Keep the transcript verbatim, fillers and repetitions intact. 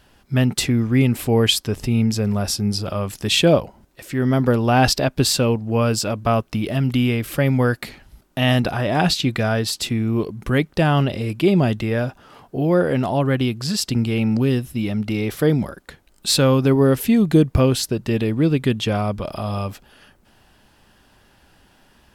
meant to reinforce the themes and lessons of the show. If you remember, last episode was about the M D A framework, and I asked you guys to break down a game idea or an already existing game with the M D A framework. So there were a few good posts that did a really good job of